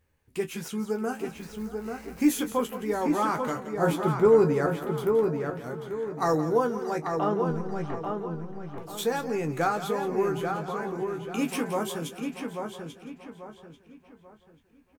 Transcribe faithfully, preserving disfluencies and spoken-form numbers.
Get you through the night. Get you through the night. He's supposed to be our He's rock, our, our stability, our stability, our, our, our one like our one like our. Sadly, in God's own words, God's own words, each of us has each of us has each of us has each of us has.